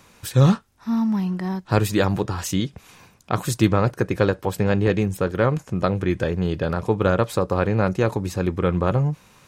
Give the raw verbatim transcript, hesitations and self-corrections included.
Udah? Oh my god. Harus diamputasi. Aku sedih banget ketika lihat postingan dia di Instagram tentang berita ini. Dan aku berharap suatu hari nanti aku bisa liburan bareng